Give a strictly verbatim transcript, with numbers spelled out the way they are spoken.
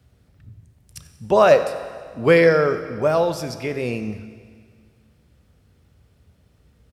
But where Wells is getting